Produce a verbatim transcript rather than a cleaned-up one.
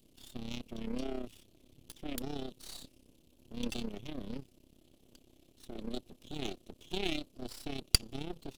So you have to remove three volts runs on your hearing. So we get the point. The point is set above the